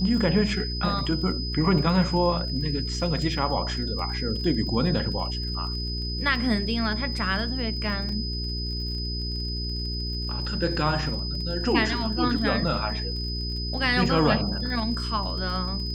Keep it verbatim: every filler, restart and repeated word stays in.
你就感觉是，哎，嗯、就比如比如说你刚才说那个三个鸡翅还不好吃，对吧？是对比国内的是不好吃啊。那肯定了，它炸的特别干。啊，特别干是吧？那那肉质肉质比较嫩还是？我感觉我更喜欢吃那种烤的。